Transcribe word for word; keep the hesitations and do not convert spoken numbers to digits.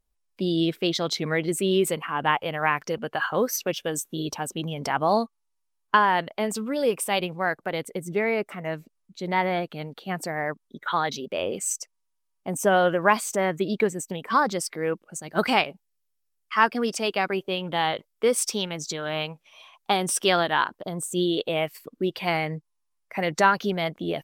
the facial tumor disease and how that interacted with the host, which was the Tasmanian devil. Um, and it's really exciting work, but it's it's very kind of genetic and cancer ecology based. And so the rest of the ecosystem ecologist group was like, okay, how can we take everything that this team is doing and scale it up and see if we can kind of document the